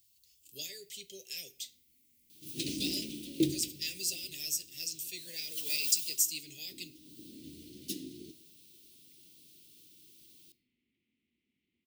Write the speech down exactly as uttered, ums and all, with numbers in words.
Why are people out? Well, because Amazon hasn't hasn't figured out a way to get Stephen Hawking